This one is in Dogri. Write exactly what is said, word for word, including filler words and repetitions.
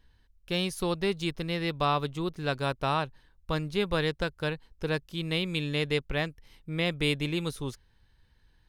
केईं सौदे जित्तने दे बावजूद लगातार पं'जें ब'रें तक्कर तरक्की नेईं मिलने दे परैंत्त में बेदिली मसूस कीती।